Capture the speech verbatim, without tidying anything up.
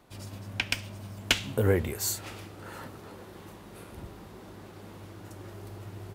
the radius.